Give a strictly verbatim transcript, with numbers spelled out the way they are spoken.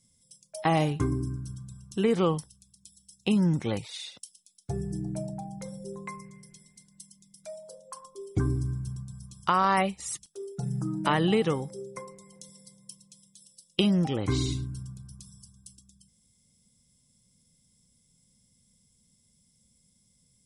A little English. I speak a little English.